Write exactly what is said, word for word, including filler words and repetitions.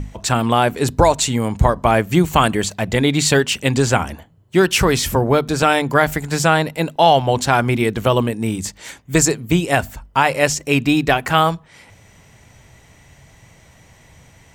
Time Live is brought to you in part by Viewfinder's Identity Search and Design. Your choice for web design, graphic design, and all multimedia development needs. Visit V F I S A D dot com